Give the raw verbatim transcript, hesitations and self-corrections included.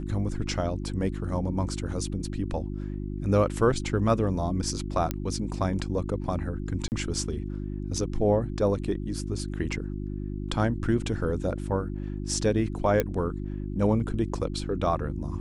come with her child to make her home amongst her husband's people, and though at first her mother-in-law, Missus Platt, was inclined to look upon her contemptuously as a poor, delicate, useless creature, time proved to her that for steady, quiet work no one could eclipse her daughter-in-law.